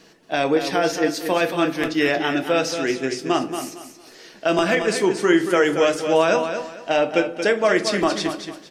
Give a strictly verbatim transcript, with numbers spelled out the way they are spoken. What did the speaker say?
uh, which has its five hundred year anniversary this month. Um, I hope this will prove very worthwhile, uh, but don't worry too much if